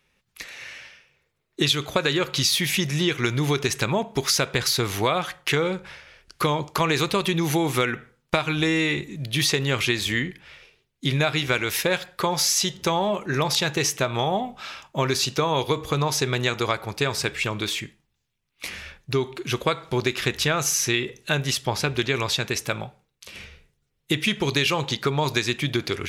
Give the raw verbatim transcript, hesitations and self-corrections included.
Et je crois d'ailleurs qu'il suffit de lire le Nouveau Testament pour s'apercevoir que quand, quand les auteurs du Nouveau veulent parler du Seigneur Jésus, ils n'arrivent à le faire qu'en citant l'Ancien Testament, en le citant, en reprenant ses manières de raconter, en s'appuyant dessus. Donc je crois que pour des chrétiens, c'est indispensable de lire l'Ancien Testament. Et puis pour des gens qui commencent des études de théologie,